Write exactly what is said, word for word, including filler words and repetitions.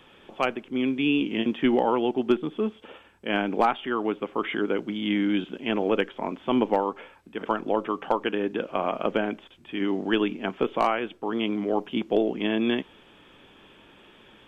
outside the community into our local businesses. And last year was the first year that we used analytics on some of our different larger targeted uh, events to really emphasize bringing more people in